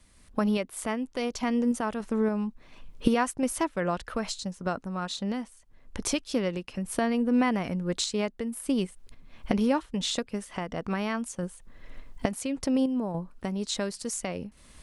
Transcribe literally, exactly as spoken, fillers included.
When he had sent the attendants out of the room, he asked me several odd questions about the Marchioness, particularly concerning the manner in which she had been seized, and he often shook his head at my answers, and seemed to mean more than he chose to say.